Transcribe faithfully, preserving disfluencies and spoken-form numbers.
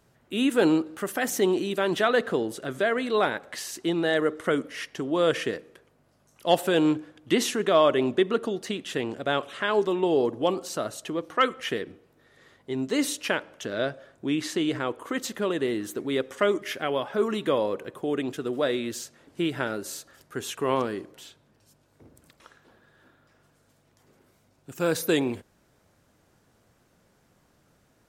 Even professing evangelicals are very lax in their approach to worship, often disregarding biblical teaching about how the Lord wants us to approach him. In this chapter, we see how critical it is that we approach our holy God according to the ways he has prescribed. The first thing